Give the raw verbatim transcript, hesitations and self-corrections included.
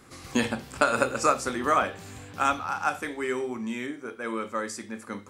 Yeah, that's absolutely right. Um, I think we all knew that there were very significant